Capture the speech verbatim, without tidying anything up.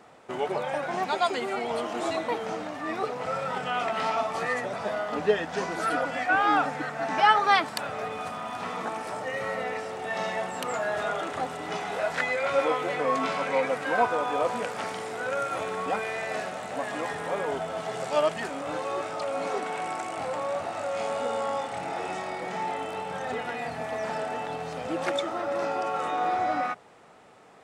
Je vois pas. Non, non, mais il faut. Je sais que. Viens, on reste.